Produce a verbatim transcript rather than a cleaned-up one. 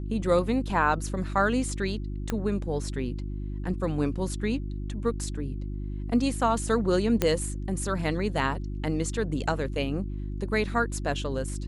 He drove in cabs from Harley Street to Wimpole Street, and from Wimpole Street to Brook Street, and he saw Sir William this and Sir Henry that and Mister the other thing, the great heart specialist.